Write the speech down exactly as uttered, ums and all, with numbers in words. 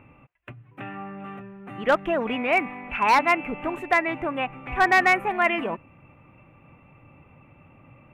이렇게 우리는 다양한 교통수단을 통해 편안한 생활을 연